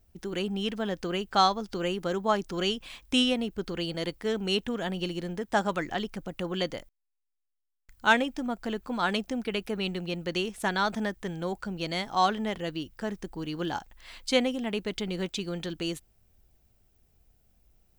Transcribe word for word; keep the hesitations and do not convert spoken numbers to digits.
துறை, நீர்வளத்துறை, காவல்துறை, வருவாய்த்துறை, தீயணைப்புத் துறையினருக்கு மேட்டூர் அணையில் இருந்து தகவல் அளிக்கப்பட்டுள்ளது. அனைத்து மக்களுக்கும் அனைத்தும் கிடைக்க வேண்டும் என்பதே சனாதனத்தின் நோக்கம் என ஆளுநர் ரவி கருத்து கூறியுள்ளார். சென்னையில் நடைபெற்ற நிகழ்ச்சியொன்றில் பேச